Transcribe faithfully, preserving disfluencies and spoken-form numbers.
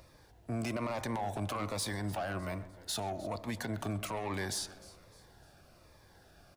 Hindi naman natin makokontrol kasi yung environment. So what we can control is